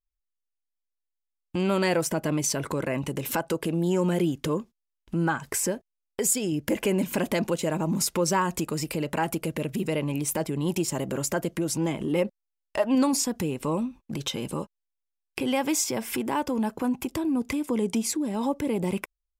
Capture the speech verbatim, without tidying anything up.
Non ero stata messa al corrente del fatto che mio marito, Max, sì, perché nel frattempo ci eravamo sposati così che le pratiche per vivere negli Stati Uniti sarebbero state più snelle, non sapevo, dicevo, che le avesse affidato una quantità notevole di sue opere da